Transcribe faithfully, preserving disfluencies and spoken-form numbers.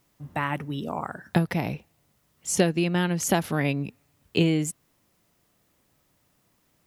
bad we are. Okay. So the amount of suffering is